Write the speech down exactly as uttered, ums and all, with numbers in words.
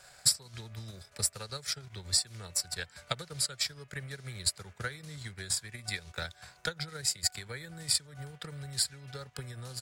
до двух, пострадавших до восемнадцати. Об этом сообщила премьер-министр Украины Юлия Свириденко. Также российские военные сегодня утром нанесли удар по Неназовскому